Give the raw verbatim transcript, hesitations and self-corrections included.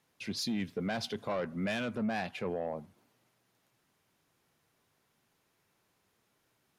Received the MasterCard Man of the Match award.